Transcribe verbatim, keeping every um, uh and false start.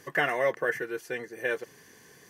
what kind of oil pressure this thing has.